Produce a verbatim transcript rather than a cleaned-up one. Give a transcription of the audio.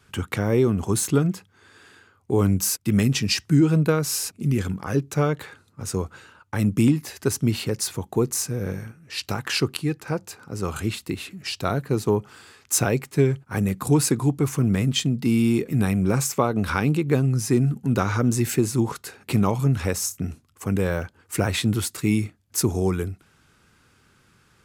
Türkei und Russland. Und die Menschen spüren das in ihrem Alltag. Also ein Bild, das mich jetzt vor kurzem äh, stark schockiert hat, also richtig stark, also zeigte eine große Gruppe von Menschen, die in einen Lastwagen reingegangen sind und da haben sie versucht, Knochenresten von der Fleischindustrie zu holen.